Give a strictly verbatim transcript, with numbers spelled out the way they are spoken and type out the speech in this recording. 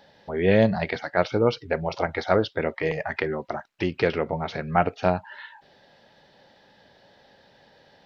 Muy bien, hay que sacárselos y demuestran que sabes, pero que a que lo practiques, lo pongas en marcha.